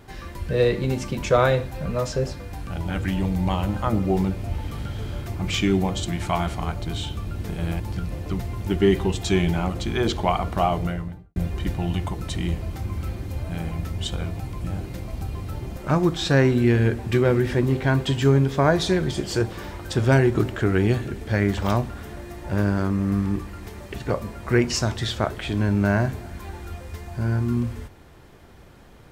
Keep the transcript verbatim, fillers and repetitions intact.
Uh, you need to keep trying, and that's it. And every young man and woman, I'm sure, wants to be firefighters. Uh, the, the, the vehicles turn out, it is quite a proud moment. People look up to you, um, so yeah. I would say uh, do everything you can to join the fire service. It's a, it's a very good career, it pays well. Um, it's got great satisfaction in there. Um,